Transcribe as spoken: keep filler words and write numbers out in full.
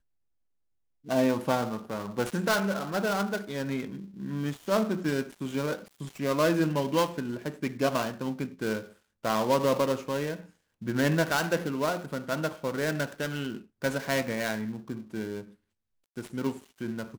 ايوه فاهمك فاهمك، بس انت عند- عامة عندك يعني مش شرط تسوشيالايز الموضوع في حتة الجامعة، انت ممكن ت- تعوضها بره شوية. بما انك عندك الوقت فانت عندك حرية انك تعمل كذا حاجة، يعني ممكن ت- تستثمره في انك